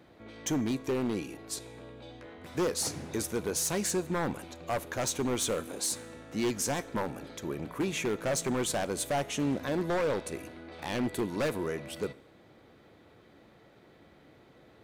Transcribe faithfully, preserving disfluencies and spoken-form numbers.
to meet their needs. This is the decisive moment of customer service, the exact moment to increase your customer satisfaction and loyalty, and to leverage the